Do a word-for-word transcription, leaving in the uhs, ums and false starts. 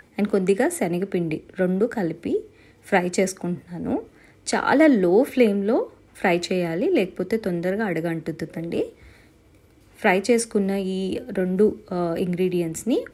And కొద్దిగా శనగపిండి రెండు కలిపి ఫ్రై చేసుకుంటున్నాను. చాలా లో ఫ్లేమ్లో ఫ్రై చేయాలి, లేకపోతే తొందరగా అడుగంటుతుందండి. ఫ్రై చేసుకున్న ఈ రెండు ఇంగ్రీడియంట్స్ని